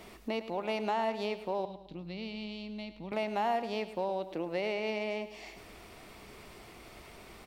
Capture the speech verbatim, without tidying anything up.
Mais pour les mariés, faut trouver, mais pour les mariés, faut trouver